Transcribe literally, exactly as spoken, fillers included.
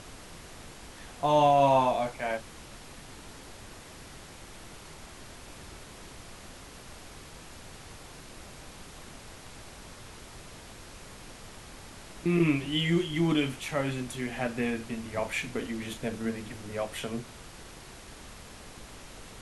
Oh, okay. Hmm, you you would have chosen to had there been the option, but you were just never really given the option.